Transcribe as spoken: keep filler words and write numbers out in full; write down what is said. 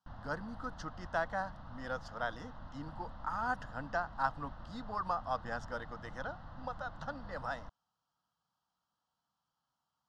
गर्मीको छुट्टी ताका मेरा छोराले दिनको आठ घण्टा आफ्नो किबोर्डमा अभ्यास गरेको देखेर म त धन्य भएँ।